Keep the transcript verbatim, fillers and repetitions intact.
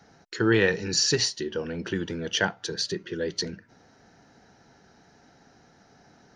Korea insisted on including a chapter stipulating